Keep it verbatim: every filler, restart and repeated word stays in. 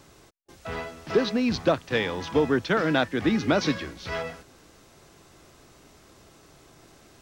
Disney's DuckTales will return after these messages.